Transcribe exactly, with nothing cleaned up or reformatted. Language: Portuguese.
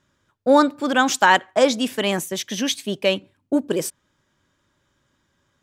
onde poderão estar as diferenças que justifiquem o preço.